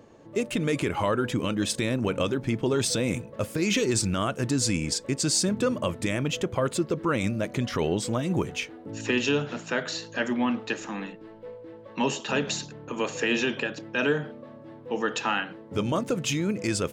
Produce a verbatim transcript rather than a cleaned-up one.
It can make it harder to understand what other people are saying. Aphasia is not a disease, it's a symptom of damage to parts of the brain that controls language. Aphasia affects everyone differently. Most types of aphasia get better over time. The month of June is a